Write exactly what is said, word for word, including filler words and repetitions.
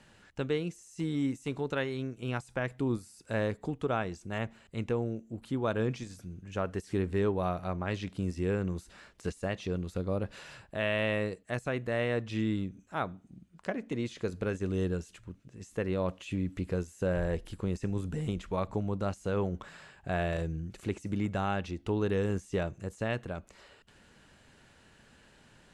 Também se, se encontra em, em aspectos é, culturais, né? Então, o que o Arantes já descreveu há, há mais de quinze anos, dezessete anos agora, é essa ideia de ah, características brasileiras, tipo, estereotípicas é, que conhecemos bem, tipo, acomodação, é, flexibilidade, tolerância, etcétera.